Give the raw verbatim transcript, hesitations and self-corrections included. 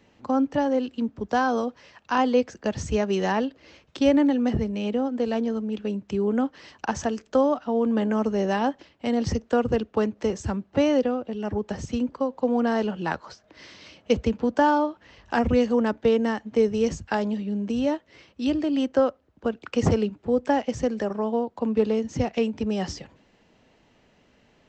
contra del imputado Alex García Vidal, quien en el mes de enero del año dos mil veintiuno asaltó a un menor de edad en el sector del puente San Pedro, en la ruta cinco, comuna de Los Lagos. Este imputado arriesga una pena de diez años y un día y el delito que se le imputa es el de robo con violencia e intimidación.